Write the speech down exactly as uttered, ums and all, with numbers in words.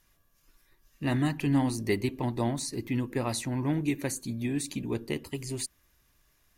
La maintenance des dépendances est une opération longue et fastidieuse qui doit être exhaustive.